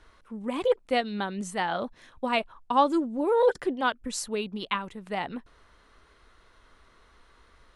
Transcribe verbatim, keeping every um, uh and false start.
Credit them, ma'amselle. Why, all the world could not persuade me out of them.